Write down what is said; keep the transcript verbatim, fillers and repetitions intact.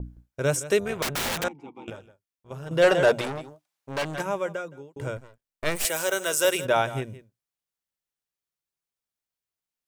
रस्ते में वॾा जबल, वहंदड़ नदियूं, नंढा वॾा ॻोठ ऐं शहर नज़र ईंदा आहिनि।